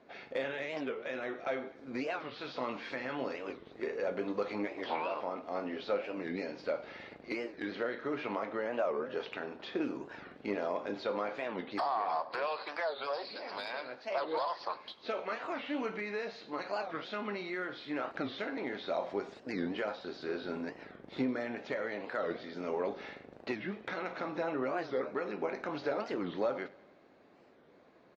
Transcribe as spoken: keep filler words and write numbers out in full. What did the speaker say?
And and and I, I the emphasis on family. Like, I've been looking at your stuff on, on your social media and stuff. It is very crucial. My granddaughter just turned two, you know, and so my family keeps. Ah, oh, Bill, congratulations, yeah, man. That's awesome. So my question would be this, Michael: after so many years, you know, concerning yourself with the injustices and the humanitarian crises in the world, did you kind of come down to realize that really what it comes down to is love your